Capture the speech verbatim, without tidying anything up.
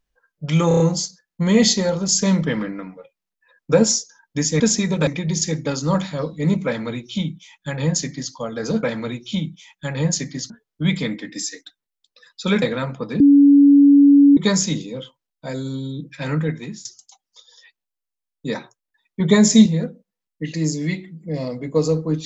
loans may share the same payment number. Thus, this entity that entity set does not have any primary key, and hence it is called as a primary key, and hence it is weak entity set. So let's diagram for this. You can see here. I'll annotate this. Yeah, you can see here. It is weak uh, because of which